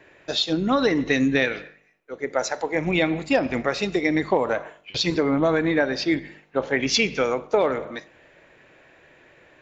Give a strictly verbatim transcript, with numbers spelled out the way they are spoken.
no de entender lo que pasa, porque es muy angustiante. Un paciente que mejora, yo siento que me va a venir a decir, lo felicito, doctor,